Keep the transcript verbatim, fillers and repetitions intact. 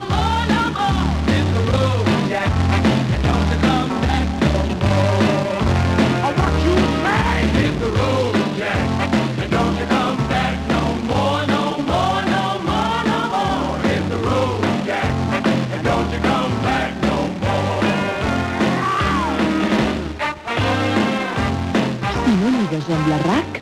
Sembla R A C